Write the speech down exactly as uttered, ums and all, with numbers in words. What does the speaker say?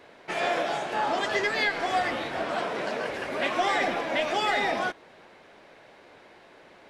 Pull it to your ear, Corey! Hey, Corey! Hey, Corey!